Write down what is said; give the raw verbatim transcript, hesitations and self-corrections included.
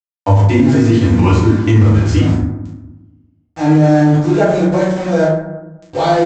auf den Sie sich in Brüssel immer beziehen? And uh, we got to the point from the why